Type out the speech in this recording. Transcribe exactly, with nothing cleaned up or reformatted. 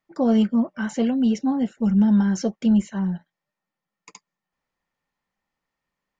código hace lo mismo de forma más optimizada.